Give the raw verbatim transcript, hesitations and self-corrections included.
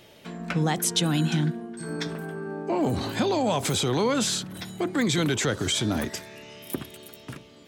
Let's join him. Oh, hello, Officer Lewis. What brings you into Trekkers tonight?